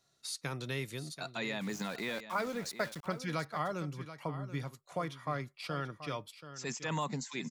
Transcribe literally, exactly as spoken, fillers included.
Scandinavians. Uh, I am, isn't it? Yeah. I would expect a country like Ireland would probably have quite high churn of jobs. So it's Denmark and Sweden.